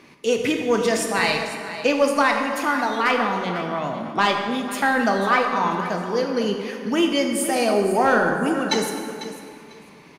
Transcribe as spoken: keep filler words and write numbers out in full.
it people were just like, it was like we turned the light on in the room. Like we turned the light on because literally we didn't say a word. We were just